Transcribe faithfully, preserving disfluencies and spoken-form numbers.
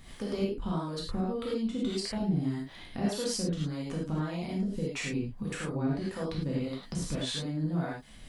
The date palm was probably introduced by man, as were certainly the vine and the fig tree, which were widely cultivated, especially in the north.